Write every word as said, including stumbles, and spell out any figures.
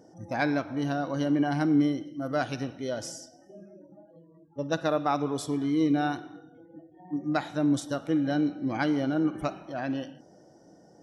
يتعلق بها، وهي من أهم مباحث القياس. قد ذكر بعض الأصوليين بحثا مستقلا معينا يعني